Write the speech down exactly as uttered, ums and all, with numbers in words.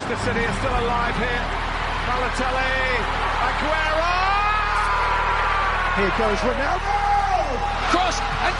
Manchester City are still alive here. Balotelli, Aguero! Here goes Ronaldo! Cross and